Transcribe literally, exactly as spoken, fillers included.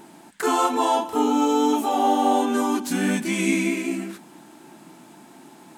Comment pouvons-nous te dire